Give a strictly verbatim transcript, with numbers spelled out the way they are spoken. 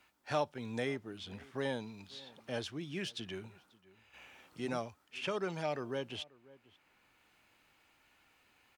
helping neighbors and friends as we used to do. You know, show them how to register.